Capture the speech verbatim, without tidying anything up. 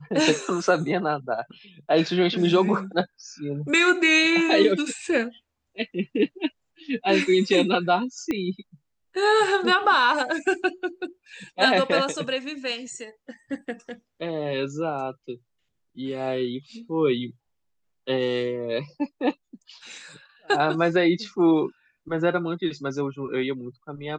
Eu não sabia nadar. Aí simplesmente me jogou na piscina. Meu Deus aí eu... do céu. Aí eu aprendi a nadar assim. Me amarra. Nadou é. pela sobrevivência. É, exato. E aí foi. É... ah, mas aí, tipo. Mas era muito isso. Mas eu, eu ia muito com a minha